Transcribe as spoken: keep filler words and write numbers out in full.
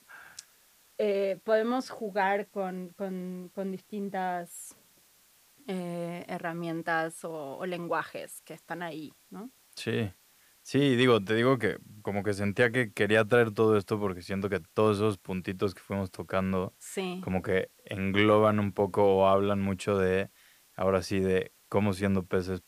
Eh, podemos jugar con, con, con distintas eh, herramientas o, o lenguajes que están ahí, ¿no? Sí, sí, digo, te digo que como que sentía que quería traer todo esto porque siento que todos esos puntitos que fuimos tocando Sí, como que engloban un poco o hablan mucho de, ahora sí, de cómo siendo peces